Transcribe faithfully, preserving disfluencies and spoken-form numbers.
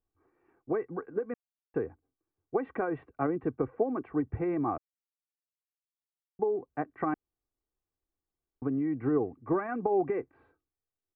We, let me tell you, West Coast are into performance repair mode. At train of a new drill, ground ball gets